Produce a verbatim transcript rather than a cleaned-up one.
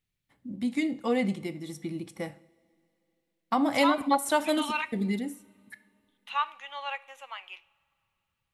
Bir gün oraya da gidebiliriz birlikte. Ama en az Tam masrafla gün nasıl olarak çıkabiliriz? tam gün olarak ne zaman gel